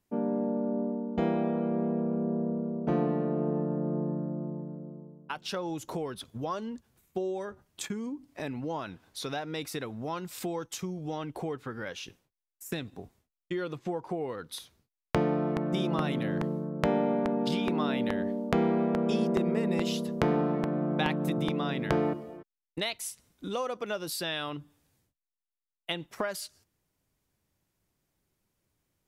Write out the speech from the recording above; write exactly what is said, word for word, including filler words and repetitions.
I chose chords one, four, two, and one. So that makes it a one, four, two, one chord progression. Simple. Here are the four chords. D minor, G minor, E diminished, back to D minor. Next, load up another sound and press